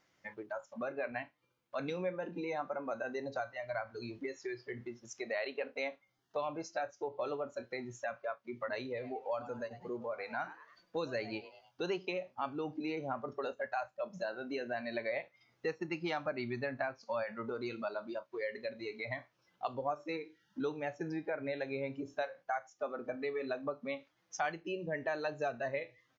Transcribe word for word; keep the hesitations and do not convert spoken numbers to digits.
Beta cover करना है। और न्यू मेंबर के लिए यहाँ पर हम बता देना चाहते हैं, अगर आप लोग यूपीएससी और स्टेट पीसीएस की तैयारी करते हैं तो हम इस टास्क को फॉलो कर सकते हैं, जिससे आपकी आपकी पढ़ाई है वो और ज्यादा इंप्रूव और ना हो जाएगी। तो देखिए आप लोगों के लिए यहाँ पर थोड़ा सा टास्क अब ज्यादा दिया जाने लगा है। जैसे देखिए यहाँ पर रिवीजन टास्क और एडिटोरियल वाला भी आपको ऐड कर दिए गए हैं। अब बहुत से लोग मैसेज भी करने लगे हैं कि सर टास्क कवर करने में लगभग में साढ़े तीन घंटा लग जाता है,